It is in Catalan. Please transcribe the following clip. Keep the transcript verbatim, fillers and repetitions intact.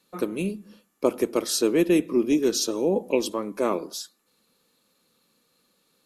camí perquè persevere i prodigue saó als bancals.